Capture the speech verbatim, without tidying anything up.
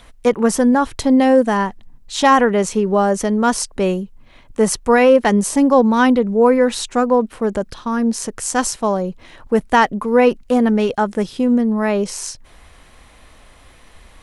It was enough to know that, shattered as he was and must be, this brave and single-minded warrior struggled for the time successfully with that great enemy of the human race.